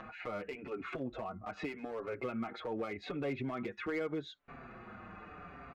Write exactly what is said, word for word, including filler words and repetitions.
for England full time. I see it more of a Glenn Maxwell way. Some days you might get three overs.